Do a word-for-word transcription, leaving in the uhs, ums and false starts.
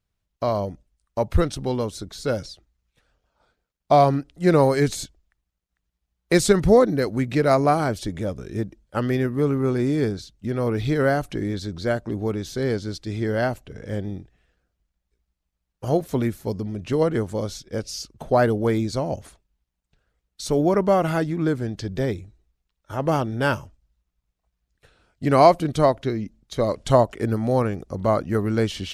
um, a principle of success. Um, you know, it's it's important that we get our lives together. It, I mean, it really, really is. You know, the hereafter is exactly what it says. It's the hereafter, and hopefully for the majority of us, it's quite a ways off. So what about how you living today? How about now? You know, I often talk to talk, talk in the morning about your relationship